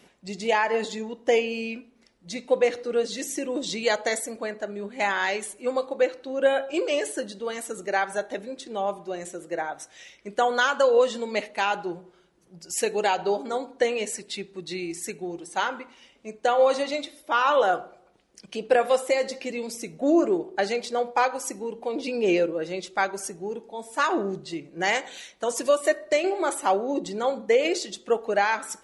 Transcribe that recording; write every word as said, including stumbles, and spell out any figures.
de diárias de U T I, de coberturas de cirurgia até cinquenta mil reais e uma cobertura imensa de doenças graves, até vinte e nove doenças graves. Então, nada hoje no mercado segurador não tem esse tipo de seguro, sabe? Então, hoje a gente fala que para você adquirir um seguro, a gente não paga o seguro com dinheiro, a gente paga o seguro com saúde, né? Então, se você tem uma saúde, não deixe de procurar